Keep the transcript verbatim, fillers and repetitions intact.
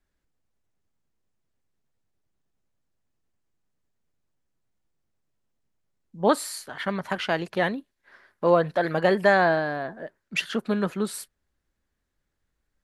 بص، عشان ما اضحكش عليك يعني، هو انت المجال ده مش هتشوف منه فلوس